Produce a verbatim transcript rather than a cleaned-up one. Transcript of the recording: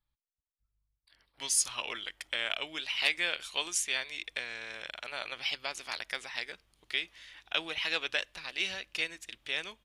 بص هقولك، آه، اول حاجه خالص يعني، آه، انا انا بحب اعزف على كذا حاجه. اوكي. اول حاجه بدات عليها كانت البيانو.